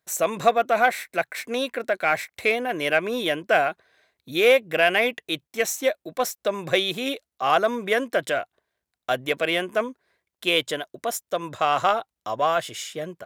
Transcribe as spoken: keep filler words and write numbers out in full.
सम्भवतः श्लक्ष्णीकृतकाष्ठेन निरमीयन्त, ये ग्रनैट् इत्यस्य उपस्तम्भैः आलम्ब्यन्त च, अद्यपर्यन्तं केचन उपस्तम्भाः अवाशिष्यन्त।